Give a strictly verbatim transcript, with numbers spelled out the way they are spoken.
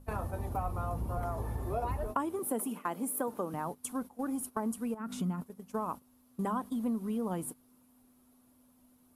seventy-five miles per hour. Ivan says he had his cell phone out to record his friend's reaction after the drop, not even realizing